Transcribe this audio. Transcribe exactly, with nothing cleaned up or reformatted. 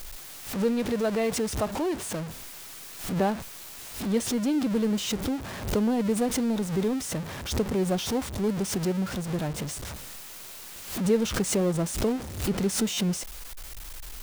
Вы мне предлагаете успокоиться? Да. Если деньги были на счету, то мы обязательно разберемся, что произошло вплоть до судебных разбирательств. Девушка села за стол и трясущимися